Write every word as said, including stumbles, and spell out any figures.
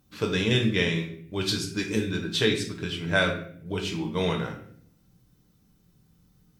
for the end game, which is the end of the chase, because you have what you were going at.